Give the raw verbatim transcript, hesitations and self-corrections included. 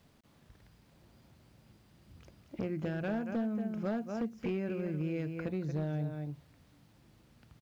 эльдорадо двадцать первый век рязань